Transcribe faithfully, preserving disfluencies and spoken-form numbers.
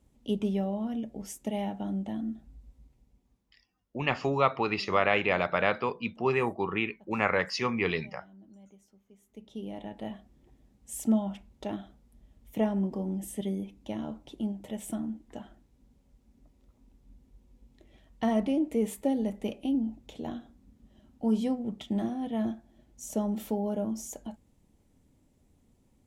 ideal och strävanden. Una fuga puede llevar aire al aparato y puede ocurrir una reacción violenta. Med det sofistikerade, smarta, framgångsrika och intressanta. Är det inte istället det enkla och jordnära som får oss att